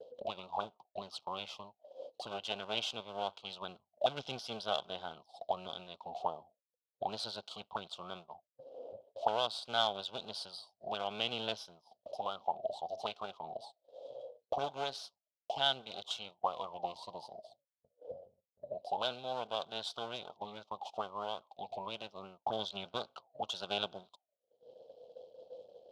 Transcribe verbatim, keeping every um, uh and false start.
giving hope and inspiration to a generation of Iraqis when everything seems out of their hands or not in their control. And this is a key point to remember. For us now as witnesses, there are many lessons to learn from this or to take away from this. Progress can be achieved by everyday citizens. To learn more about their story of the Youth Orchestra of Iraq, you can read it in Paul's new book, which is available